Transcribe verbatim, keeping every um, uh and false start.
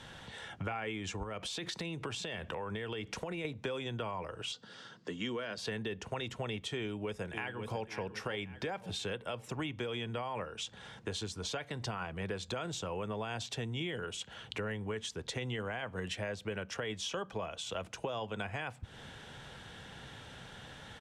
Values were up sixteen percent, or nearly twenty-eight billion dollars. The U S ended twenty twenty-two with an agricultural trade deficit of three billion dollars. This is the second time it has done so in the last ten years, during which the ten-year average has been a trade surplus of twelve and a half.